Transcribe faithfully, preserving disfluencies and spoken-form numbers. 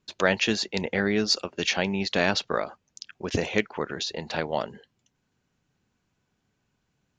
Branches in areas of the Chinese diaspora, with a headquarters in Taiwan.